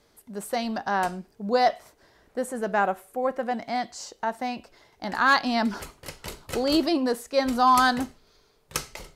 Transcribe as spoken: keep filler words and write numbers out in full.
the same um, width. This is about a fourth of an inch, I think. And I am leaving the skins on